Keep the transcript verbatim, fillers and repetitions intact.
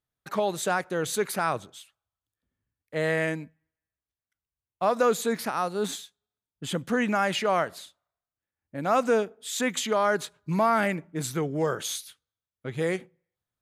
cul-de-sac, there are six houses. And of those six houses, there's some pretty nice yards. And of the six yards, mine is the worst, okay?